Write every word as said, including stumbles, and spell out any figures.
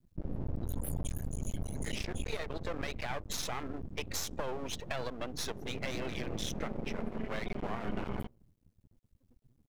We should be able to make out some exposed elements of the alien structure from where you are now.